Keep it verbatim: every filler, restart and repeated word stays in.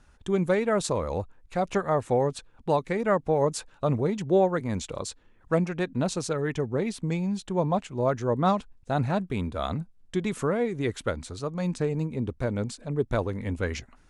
to invade our soil, capture our forts, blockade our ports, and wage war against us, rendered it necessary to raise means to a much larger amount than had been done to defray the expenses of maintaining independence and repelling invasion.